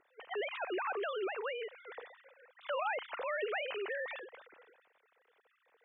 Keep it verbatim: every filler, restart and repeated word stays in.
and they have not known my ways. So I swore in my anger.